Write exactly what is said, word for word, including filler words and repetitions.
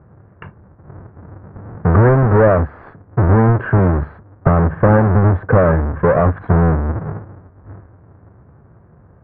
Green grass, green trees, and fine blue sky for afternoon.